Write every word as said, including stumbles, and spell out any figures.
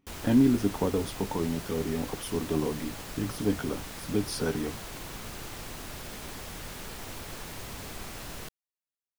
Emil wykładał spokojnie teorię absurdologii, jak zwykle, zbyt serio.